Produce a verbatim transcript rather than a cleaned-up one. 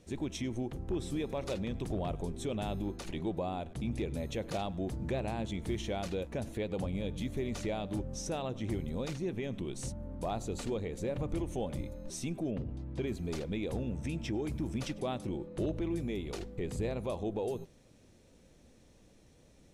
executivo possui apartamento com ar-condicionado, frigobar, internet a cabo, garagem fechada, café da manhã diferenciado, sala de reuniões e eventos. Faça sua reserva pelo fone cinco um, três seis seis um, dois oito dois quatro ou pelo e-mail reserva arroba